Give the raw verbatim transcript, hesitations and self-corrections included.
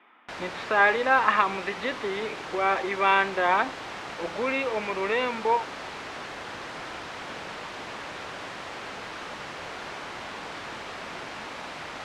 Nitusharira aha muzigiti gwa Ibanda oguri omu rurembo